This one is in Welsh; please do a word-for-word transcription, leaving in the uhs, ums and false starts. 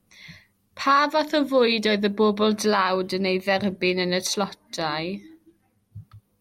Pa fath o fwyd oedd y bobl dlawd yn ei dderbyn yn y tlotau?